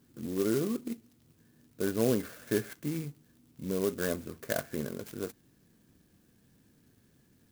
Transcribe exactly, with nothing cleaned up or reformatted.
literally, there's only fifty milligrams of caffeine in this. Is